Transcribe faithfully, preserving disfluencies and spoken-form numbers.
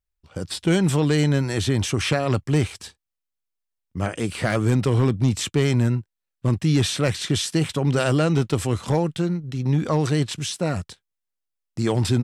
Het steun verlenen is een sociale plicht. Maar ik ga winterhulp niet spenen, want die is slechts gesticht om de ellende te vergroten die nu al reeds bestaat, die ons in